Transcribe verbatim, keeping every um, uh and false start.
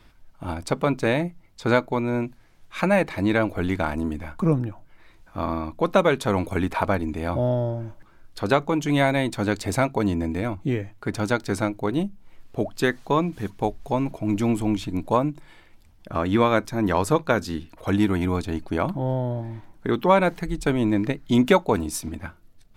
아, 첫 번째, 저작권은 하나의 단일한 권리가 아닙니다. 그럼요. 어, 꽃다발처럼 권리 다발인데요. 어. 저작권 중에 하나인 저작재산권이 있는데요. 예. 그 저작재산권이 복제권, 배포권, 공중송신권 어, 이와 같이 한 여섯 가지 권리로 이루어져 있고요. 어. 그리고 또 하나 특이점이 있는데 인격권이 있습니다.